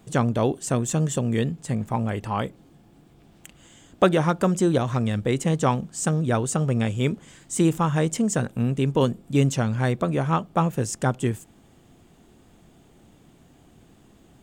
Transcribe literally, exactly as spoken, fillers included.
撞到受傷送院，情況危殆。北約克今朝有行人被車撞，生有生命危險。事發喺清晨五點半，現場係北約克巴夫斯夾住